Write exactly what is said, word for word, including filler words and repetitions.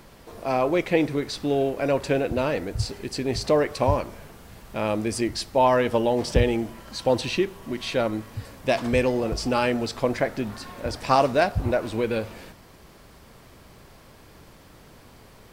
Uh, we're keen to explore an alternate name. It's, it's an historic time. Um, there's the expiry of a long-standing sponsorship, which um, that medal and its name was contracted as part of that, and that was where the